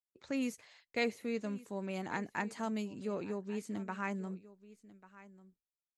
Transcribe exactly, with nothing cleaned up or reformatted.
please go through them for me and, and, and tell me your, your reasoning behind them.